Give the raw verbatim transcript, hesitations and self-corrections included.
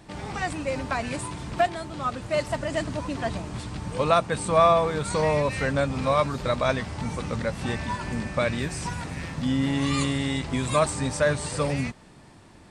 Um brasileiro em Paris, Fernando Nobre. Pedro, se apresenta um pouquinho pra gente. Olá pessoal, eu sou Fernando Nobre, trabalho com fotografia aqui em Paris e, e os nossos ensaios são